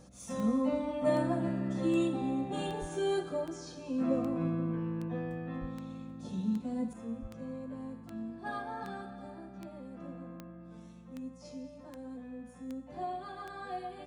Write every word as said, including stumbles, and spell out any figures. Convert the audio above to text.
そんな君に少しも気がつけなかったけど一番伝え